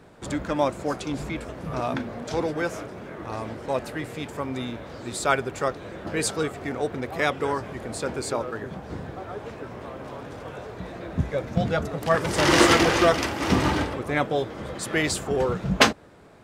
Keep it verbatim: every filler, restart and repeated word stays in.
Do come out fourteen feet um, total width, um, about three feet from the, the side of the truck. Basically, if you can open the cab door, you can set this outrigger. You've got full depth compartments on this side of the truck with ample space for